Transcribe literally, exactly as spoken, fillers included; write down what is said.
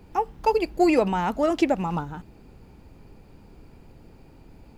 เอ้าก็กูอยู่กับหมากูต้องคิดแบบหมาหมา